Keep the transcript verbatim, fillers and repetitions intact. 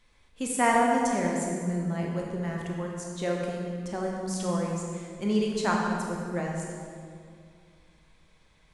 He sat on the terrace in the moonlight with them afterwards, joking, telling them stories, and eating chocolates with the rest.